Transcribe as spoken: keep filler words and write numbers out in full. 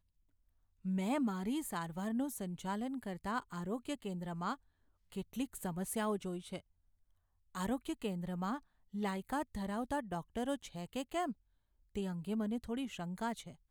મેં મારી સારવારનું સંચાલન કરતા આરોગ્ય કેન્દ્રમાં કેટલીક સમસ્યાઓ જોઈ છે. આરોગ્ય કેન્દ્રમાં લાયકાત ધરાવતા ડોકટરો છે કે કેમ તે અંગે મને થોડી શંકા છે.